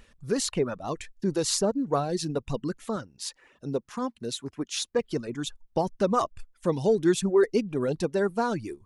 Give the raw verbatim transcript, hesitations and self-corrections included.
This came about through the sudden rise in the public funds and the promptness with which speculators bought them up from holders who were ignorant of their value.